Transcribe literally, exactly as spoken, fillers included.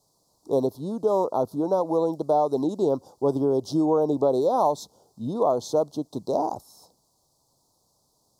And if you don't, if you're not willing to bow the knee to him, whether you're a Jew or anybody else, you are subject to death.